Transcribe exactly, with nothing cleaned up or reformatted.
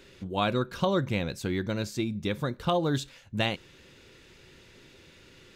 wider color gamut. So you're going to see different colors that